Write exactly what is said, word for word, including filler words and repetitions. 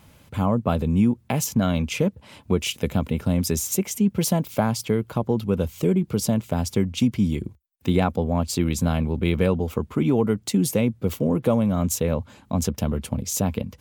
powered by the new S nine chip, which the company claims is sixty percent faster coupled with a thirty percent faster G P U. The Apple Watch Series nine will be available for pre-order Tuesday before going on sale on September twenty-second.